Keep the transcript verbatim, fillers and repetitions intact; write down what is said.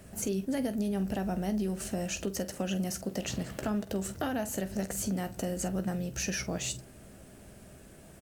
zagadnieniom prawa mediów, sztuce tworzenia skutecznych promptów oraz refleksji nad zawodami przyszłości.